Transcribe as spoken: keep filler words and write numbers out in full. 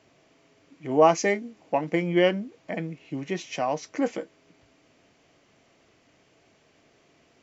Yeo Ah Seng Hwang Peng Yuan and Hugh Charles Clifford